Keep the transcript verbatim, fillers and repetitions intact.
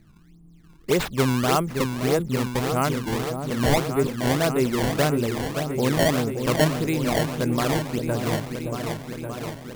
ਇਸ ਗੁਮਨਾਮ ਸ਼ਖਸੀਅਤ ਨੂੰ ਪਛਾਣ ਕੇ ਮੌਤ ਵਿੱਚ ਉਹਨਾਂ ਦੇ ਯੋਗਦਾਨ ਲਈ ਉਹਨਾਂ ਨੂੰ ਪਦਮ ਸ਼੍ਰੀ ਨਾਲ ਸਨਮਾਨਿਤ ਕੀਤਾ ਗਿਆ।